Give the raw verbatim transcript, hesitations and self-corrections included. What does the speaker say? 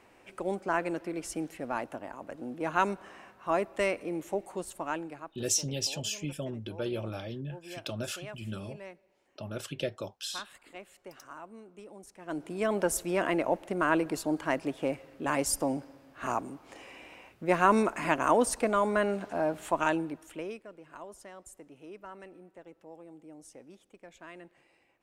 L'assignation suivante de Bayerlein fut en Afrique du Nord, dans l'Afrika Korps. Wir haben herausgenommen äh, vor allem die Pfleger, die Hausärzte, die Hebammen im Territorium, die uns sehr wichtig erscheinen.